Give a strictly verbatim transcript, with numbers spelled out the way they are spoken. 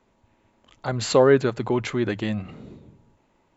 I'm sorry to have to go through it again.